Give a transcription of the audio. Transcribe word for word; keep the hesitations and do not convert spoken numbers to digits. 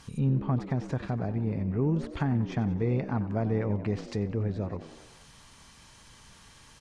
این پادکست خبری امروز پنجشنبه اول آگوست دو هزار و